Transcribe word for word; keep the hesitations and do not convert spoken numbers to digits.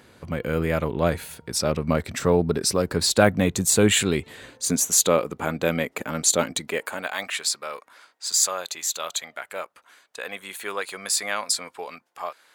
of my early adult life. It's out of my control, but it's like I've stagnated socially since the start of the pandemic, and I'm starting to get kind of anxious about society starting back up. Do any of you feel like you're missing out on some important part?